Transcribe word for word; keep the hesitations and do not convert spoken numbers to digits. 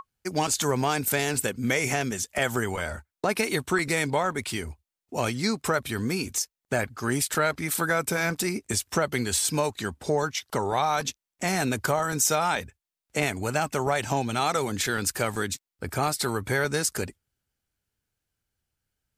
It wants to remind fans that mayhem is everywhere, like at your pregame barbecue. While you prep your meats, that grease trap you forgot to empty is prepping to smoke your porch, garage, and the car inside. And without the right home and auto insurance coverage, the cost to repair this could